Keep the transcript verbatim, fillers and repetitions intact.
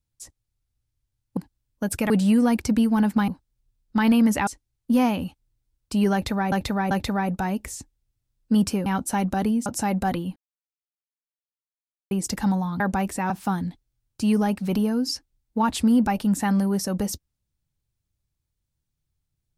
Let's get. Would you like to be one of my? My name is Out. Yay. Do you like to ride? Like to ride? Like to ride bikes? Me too. Outside buddies. Outside buddy. Please to come along. Our bikes out. Have fun. Do you like videos? Watch me biking San Luis Obispo.